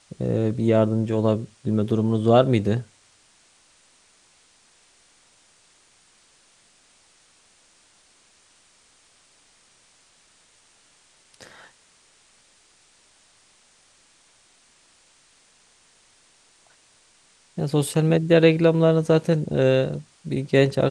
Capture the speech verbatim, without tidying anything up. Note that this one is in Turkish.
Ee, bir yardımcı olabilme durumunuz var mıydı? Ya sosyal medya reklamlarını zaten e, bir genç